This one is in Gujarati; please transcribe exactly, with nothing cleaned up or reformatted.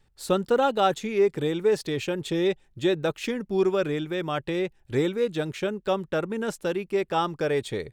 સંતરાગાછી એક રેલવે સ્ટેશન છે જે દક્ષિણ પૂર્વ રેલવે માટે રેલવે જંકશન કમ ટર્મિનસ તરીકે કામ કરે છે.